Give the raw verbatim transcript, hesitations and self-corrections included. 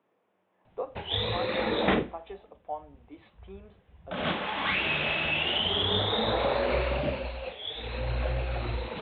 Doctor Strange touches upon these themes again.